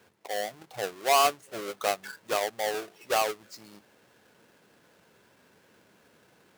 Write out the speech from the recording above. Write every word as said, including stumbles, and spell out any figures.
港島灣附近有無幼稚